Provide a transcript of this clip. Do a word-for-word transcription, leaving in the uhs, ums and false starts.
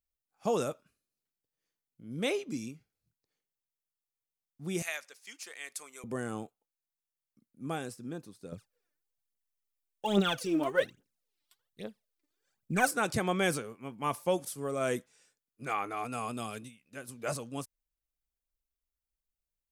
hold up. Maybe we have the future Antonio Brown, minus the mental stuff, on our team already. Yeah. No, that's not count. My man's my, my folks were like, no, no, no, no. That's that's a once.